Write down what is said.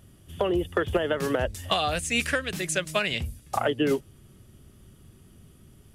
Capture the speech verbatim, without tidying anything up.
Funniest person I've ever met. Oh, see, Kermit thinks I'm funny. I do.